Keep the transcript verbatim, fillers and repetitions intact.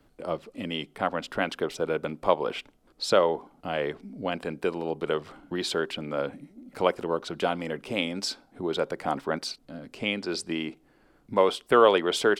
of any conference transcripts that had been published. So I went and did a little bit of research in the collected works of John Maynard Keynes, who was at the conference. Uh, Keynes is the most thoroughly researched